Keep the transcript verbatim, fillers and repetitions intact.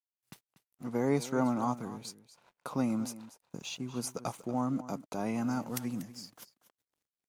Various Roman authors claims that she was a form of Diana or Venus.